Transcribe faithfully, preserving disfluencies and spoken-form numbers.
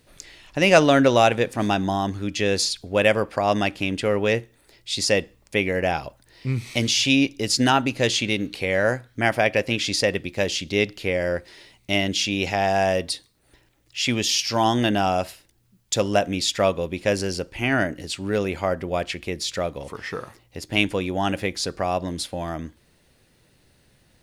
I think I learned a lot of it from my mom, who just, whatever problem I came to her with, she said, figure it out. Mm. And she, it's not because she didn't care. Matter of fact, I think she said it because she did care. And she had, she was strong enough to let me struggle, because as a parent, it's really hard to watch your kids struggle. For sure. It's painful. You want to fix their problems for them.